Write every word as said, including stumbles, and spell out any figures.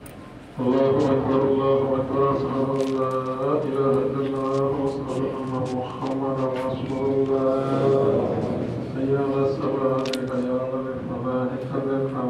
الله أكبر الله أكبر أشهد أن لا إله إلا الله وأشهد أن محمدا رسول الله حي على الصلاة حي على الفلاح قد